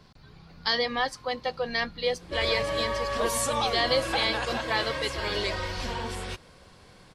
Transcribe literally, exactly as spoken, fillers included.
Además cuenta con amplias playas y en sus proximidades se ha encontrado petróleo.